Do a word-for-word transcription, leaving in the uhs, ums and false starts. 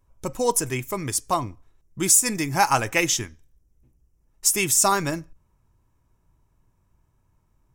purportedly from Miss Peng, rescinding her allegation. Steve Simon,